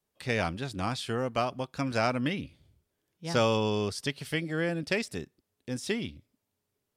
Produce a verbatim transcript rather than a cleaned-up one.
okay, I'm just not sure about what comes out of me. Yeah. So stick your finger in and taste it and see.